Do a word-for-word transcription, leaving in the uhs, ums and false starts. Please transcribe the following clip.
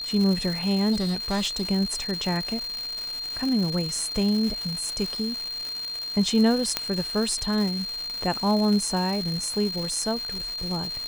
She moved her hand and it brushed against her jacket, coming away stained and sticky, and she noticed for the first time that all one side and sleeve were soaked with blood.